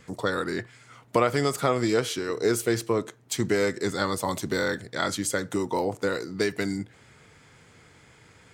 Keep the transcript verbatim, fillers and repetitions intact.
clarity. But I think that's kind of the issue. Is Facebook too big? Is Amazon too big? As you said, Google. They're, they've been